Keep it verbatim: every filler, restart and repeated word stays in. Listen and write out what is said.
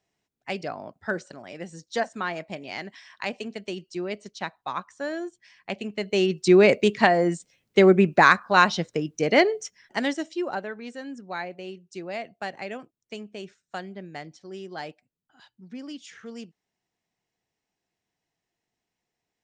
I don't personally. This is just my opinion. I think that they do it to check boxes. I think that they do it because there would be backlash if they didn't. And there's a few other reasons why they do it, but I don't think they fundamentally like really truly